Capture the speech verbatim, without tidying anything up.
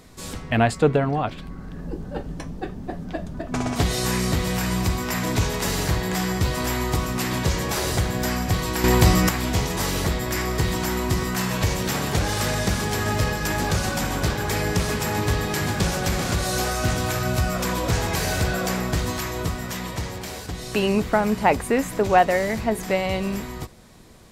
And I stood there and watched. Being from Texas, the weather has been